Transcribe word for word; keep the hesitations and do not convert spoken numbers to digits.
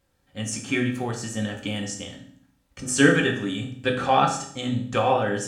and security forces in Afghanistan. Conservatively, the cost in dollars